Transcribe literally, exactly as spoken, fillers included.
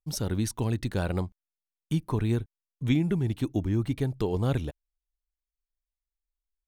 Service quality കാരണം ഈ courier വീണ്ടും എനിക്ക് ഉപയോഗിക്കാൻ തോന്നാറില്ല.